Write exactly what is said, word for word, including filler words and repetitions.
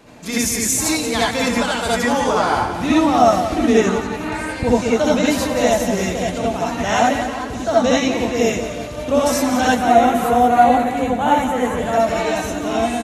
Disse sim à candidata de Lula. Vilma, primeiro, porque também sou P S D, questão partidária, e também porque trouxe uma das maiores horas, a hora que eu mais desejava ver essa campanha.